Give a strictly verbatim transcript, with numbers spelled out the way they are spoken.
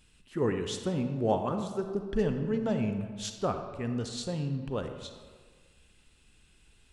Curious thing was that the pin remained stuck in the same place.